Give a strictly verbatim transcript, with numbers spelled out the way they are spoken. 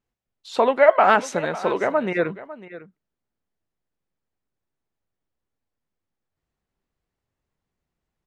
Só lugar massa, né? Só lugar maneiro.